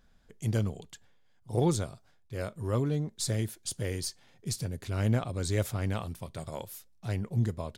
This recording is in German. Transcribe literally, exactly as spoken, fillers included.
in der Not. Rosa, der Rolling Safe Space, ist eine kleine, aber sehr feine Antwort darauf. Ein umgebauter